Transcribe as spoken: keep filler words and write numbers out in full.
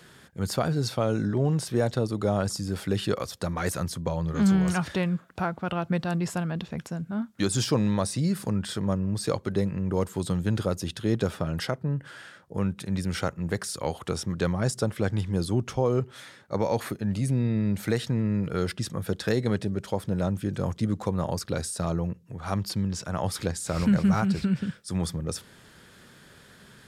Im Zweifelsfall lohnenswerter sogar als diese Fläche, also da Mais anzubauen oder mhm, sowas. Auf den paar Quadratmetern, die es dann im Endeffekt sind, ne? Ja, es ist schon massiv und man muss ja auch bedenken, dort wo so ein Windrad sich dreht, da fallen Schatten und in diesem Schatten wächst auch das, der Mais dann vielleicht nicht mehr so toll, aber auch in diesen Flächen äh, schließt man Verträge mit den betroffenen Landwirten, auch die bekommen eine Ausgleichszahlung, haben zumindest eine Ausgleichszahlung erwartet, so muss man das